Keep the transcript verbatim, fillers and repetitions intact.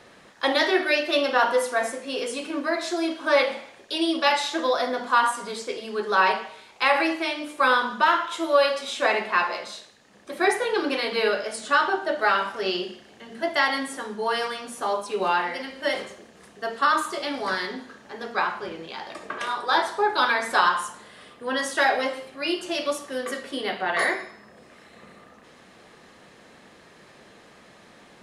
Another great thing about this recipe is you can virtually put any vegetable in the pasta dish that you would like. Everything from bok choy to shredded cabbage. The first thing I'm going to do is chop up the broccoli and put that in some boiling salty water. I'm going to put the pasta in one and the broccoli in the other. Now let's work on our sauce. You want to start with three tablespoons of peanut butter.